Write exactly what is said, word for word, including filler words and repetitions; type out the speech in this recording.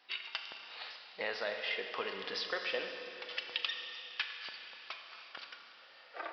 As I should put in the description,